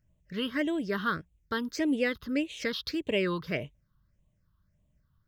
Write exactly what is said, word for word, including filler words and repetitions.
ऋहलो यहाँ पंचम्यर्थ में षष्ठी प्रयोग है।